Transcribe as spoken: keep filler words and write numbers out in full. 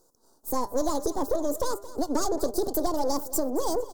So we gotta keep our fingers crossed that Biden can keep it together enough to win,